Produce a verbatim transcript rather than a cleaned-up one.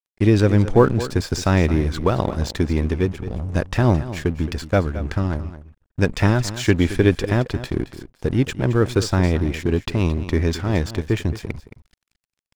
It is of importance to society as well as to the individual that talent should be discovered in time, that tasks should be fitted to aptitudes that each member of society should attain to his highest efficiency.